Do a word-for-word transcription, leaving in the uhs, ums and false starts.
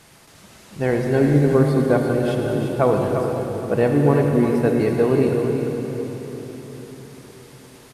There is no universal definition of intelligence, but everyone agrees that the ability